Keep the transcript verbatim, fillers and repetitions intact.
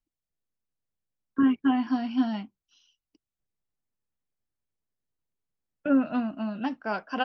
はいはいはいはい。うんうんうん。なんか